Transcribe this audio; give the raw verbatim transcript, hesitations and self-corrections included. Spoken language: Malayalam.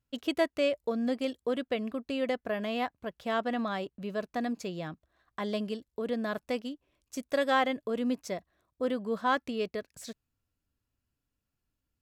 ലിഖിതത്തെ ഒന്നുകിൽ ഒരു പെൺകുട്ടിയുടെ പ്രണയ പ്രഖ്യാപനമായി വിവർത്തനം ചെയ്യാം, അല്ലെങ്കിൽ ഒരു നർത്തകി, ചിത്രകാരൻ ഒരുമിച്ച് ഒരു ഗുഹാ തിയേറ്റർ സൃഷ്ടിക്കാൻ ശ്രമിക്കുന്നു.